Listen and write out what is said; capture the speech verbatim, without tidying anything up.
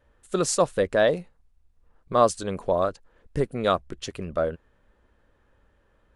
Philosophic, eh? Marsden inquired, picking up a chicken bone.